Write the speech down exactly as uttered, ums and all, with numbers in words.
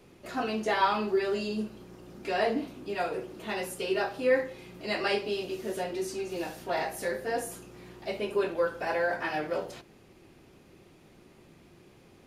coming down really good. You know, it kind of stayed up here, and it might be because I'm just using a flat surface. I think it would work better on a real